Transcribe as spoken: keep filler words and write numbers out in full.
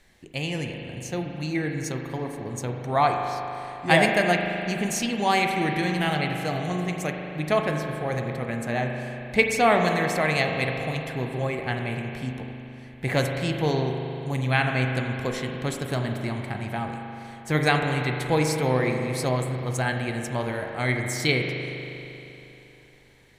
alien and so weird and so colorful and so bright. Yeah. I think that like you can see why if you were doing an animated film, one of the things like we talked about this before, I think we talked about Inside Out, Pixar when they were starting out made a point to avoid animating people because people, when you animate them, push it, push the film into the uncanny valley. So for example, when you did Toy Story, you saw as little as Andy and his mother, or even Sid,